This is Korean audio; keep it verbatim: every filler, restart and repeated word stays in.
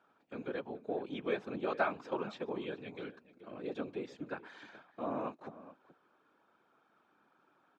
연결해보고 이 부에서는 여당 서른 최고위원 연결 어, 예정되어 있습니다. 어, 국,